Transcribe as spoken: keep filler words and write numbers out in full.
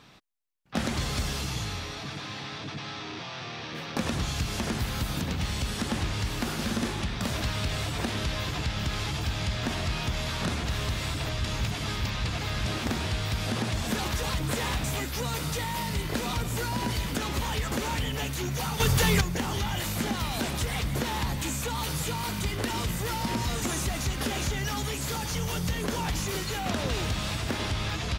Education only taught you what they want you to know.